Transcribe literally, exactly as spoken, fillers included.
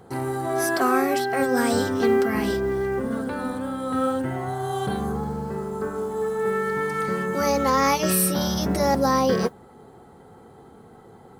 Stars are light and bright. When I see the light